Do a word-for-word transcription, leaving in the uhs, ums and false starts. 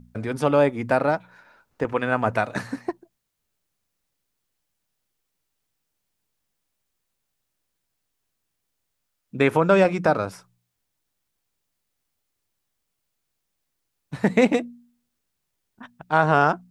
Ante un solo de guitarra te ponen a matar. De fondo había guitarras. Ajá.